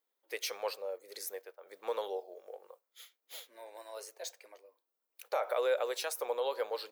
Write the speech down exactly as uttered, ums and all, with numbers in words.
те, чим можна відрізнити там, від монологу, умовно. Ну, в монолозі теж таке можливо. Так, але, але часто монологи можуть